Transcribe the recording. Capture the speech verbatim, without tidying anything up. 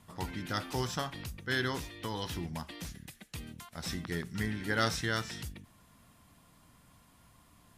poquitas cosas, pero todo suma. Así que mil gracias.